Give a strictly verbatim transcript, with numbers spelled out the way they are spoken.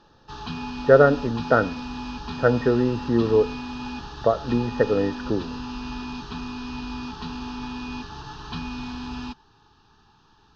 Jalan Intan, Chancery Hill Road, Bartley Secondary School.